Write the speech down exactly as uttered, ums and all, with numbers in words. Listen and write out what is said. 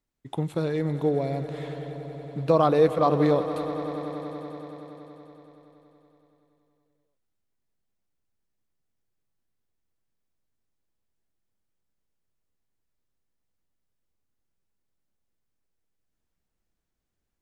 يكون فيها ايه من جوه يعني؟ بتدور على ايه في العربيات؟